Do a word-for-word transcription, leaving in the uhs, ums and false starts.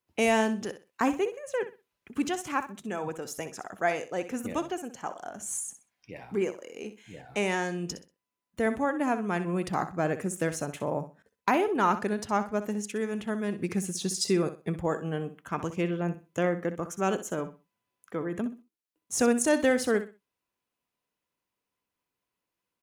And I think these are, we just have to know what those things are, right? Like, because the yeah. book doesn't tell us, yeah, really. Yeah. And they're important to have in mind when we talk about it because they're central. I am not going to talk about the history of internment because it's just too important and complicated, and there are good books about it, so go read them. So instead, there are sort of